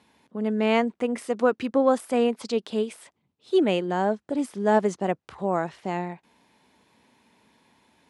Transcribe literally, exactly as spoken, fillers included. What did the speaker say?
When a man thinks of what people will say in such a case, he may love, but his love is but a poor affair.